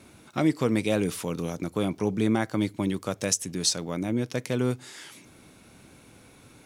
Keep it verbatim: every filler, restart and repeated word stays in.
Amikor még előfordulhatnak olyan problémák, amik mondjuk a tesztidőszakban nem jöttek elő,